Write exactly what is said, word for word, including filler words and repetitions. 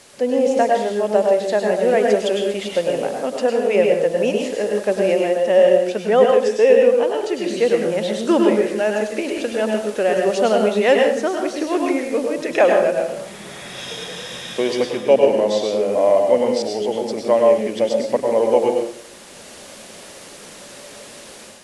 To nie jest tak, że woda to jest czarna dziura i co przerzucisz, to nie ma. No, czarujemy ten mit, pokazujemy te przedmioty wstydu, ale oczywiście również zguby. Już nawet jest pięć przedmiotów, które zgłoszono mi, że ja co byście mogli, bo my czekamy na to. To jest takie dobro nasze, a goniąc złożone centralnie w Biebrzęskim Parku Narodowym,